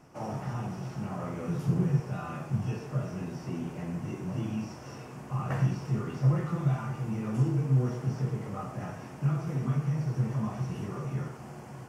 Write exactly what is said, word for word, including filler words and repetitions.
all kinds of scenarios with uh, this presidency and these uh, these theories. I want to come back and get a little bit more specific about that. Now, I'll tell you, Mike Pence is going to come off as a hero here.